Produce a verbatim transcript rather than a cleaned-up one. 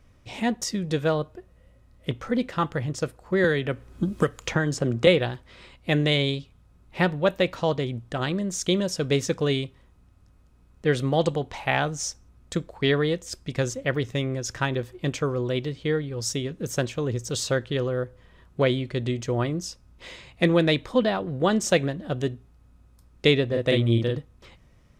had to develop a pretty comprehensive query to return some data, and they had what they called a diamond schema. So basically there's multiple paths to query it because everything is kind of interrelated here. You'll see it, essentially it's a circular way you could do joins. And when they pulled out one segment of the data that they needed,